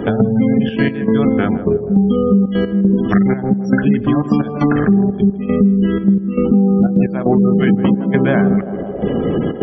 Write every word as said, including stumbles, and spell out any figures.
Живет домой, брат скребется кровь. Не забуду никогда.